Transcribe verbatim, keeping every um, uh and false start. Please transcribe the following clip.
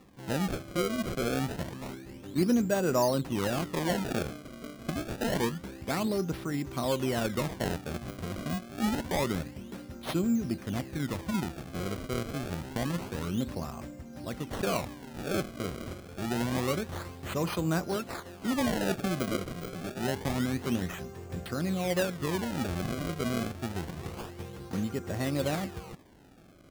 We've been embedded all into your Alpha website. Download the free Power B I desktop application and get ordering. Soon you'll be connecting to hundreds of databases in premise or in the cloud, like Excel, Google Analytics, social networks, even I P devices with real-time information, and turning all that data into visible. When you get the hang of that,